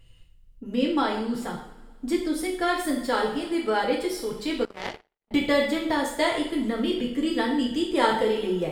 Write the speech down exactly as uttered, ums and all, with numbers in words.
में मायूस आं जे तुसें घर संचालकें दे बारे च सोचे बगैर डिटर्जैंट आस्तै इक नमीं बिक्करी रणनीति त्यार करी लेई ऐ।